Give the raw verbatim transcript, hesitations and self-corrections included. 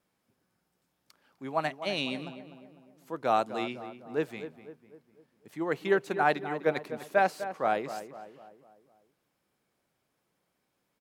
We want to aim for godly living. If you are here tonight and you're going to confess Christ,